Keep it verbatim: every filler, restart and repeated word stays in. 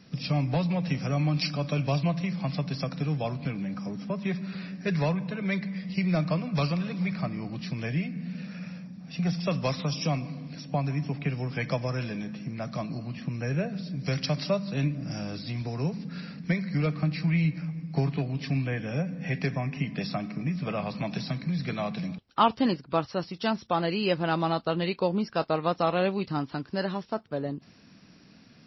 Շան բազմաթիվ հրամանչկատալ բազմաթիվ հանցատեսակներով վարույթներ ունենք կառուցված եւ այդ վարույթները մենք հիմնականում բաժանել ենք մի քանի ուղղությունների, այսինքն սկսած բարձրաստիճան սպաներից, ովքեր որ ղեկավարել են այդ հիմնական ուղղությունները, վերջացած այն զինվորով, մենք յուրաքանչյուրի գործողությունները հետևանքի տեսանկյունից, վրահասնատեսանկյունից գնահատել ենք։ Արդեն իսկ բարձրաստիճան սպաների եւ հրամանատարների կողմից կատարված առերևույթ հանցանքները հաստատվել են։